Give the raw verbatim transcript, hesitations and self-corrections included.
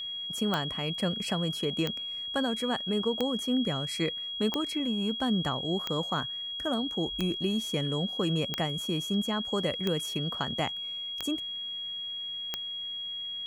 青瓦台称尚未确定。半岛之外，美国国务卿表示，美国致力于半岛无核化。特朗普与李显龙会面，感谢新加坡的热情款待。今